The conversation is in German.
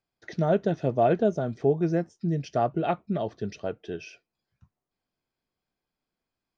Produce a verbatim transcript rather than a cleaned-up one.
Knallt der Verwalter seinem Vorgesetzten den Stapel Akten auf den Schreibtisch.